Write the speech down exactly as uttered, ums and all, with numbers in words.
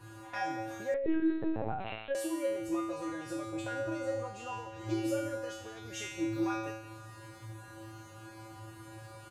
Słyszymy, więc Marta zorganizowała jakąś tam imprezę urodzinową i w zamian też pojawił się King Maty.